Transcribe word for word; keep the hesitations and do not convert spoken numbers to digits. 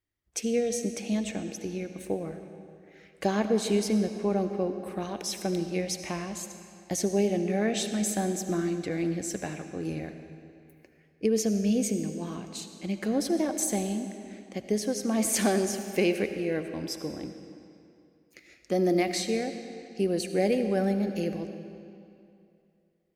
tears and tantrums the year before. God was using the quote-unquote crops from the years past as a way to nourish my son's mind during his sabbatical year. It was amazing to watch, and it goes without saying that this was my son's favorite year of homeschooling. Then the next year, he was ready, willing, and able